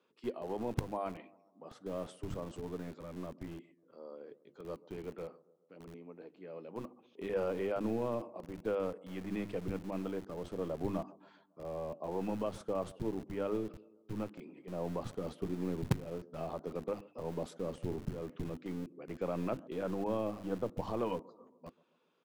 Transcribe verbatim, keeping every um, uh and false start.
කි අවම ප්‍රමාණය බස් ගාස්තු සංශෝධනය කරන්න අපි එකගත්වයකට පැමිණීමට හැකියාව ලැබුණා. ඒ ඒ අනුව අපිට ඊයේ දිනේ කැබිනට් මණ්ඩලයට අවසර ලැබුණා අවම බස් ගාස්තුව රුපියල් තුනකින්, ඒ කියන්නේ අවම බස් ගාස්තුව දිනුනේ රුපියල් දහහතකට අවම බස් ගාස්තුව රුපියල් තුනකින් වැඩි කරන්නත්. ඒ අනුව යත පහළොවක